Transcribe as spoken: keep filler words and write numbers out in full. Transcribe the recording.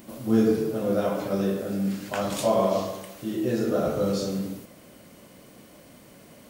with and without Kelly, and by far he is a better person